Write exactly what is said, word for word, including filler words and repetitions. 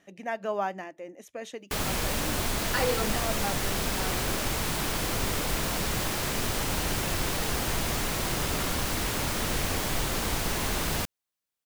ginagawa natin, especially kapag Ayun. mga bagay na